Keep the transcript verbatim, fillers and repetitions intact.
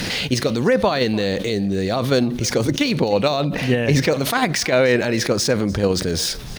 He's got the ribeye in the in the oven. He's got the keyboard on. Yeah. He's got the fags going, and he's got seven pilsners.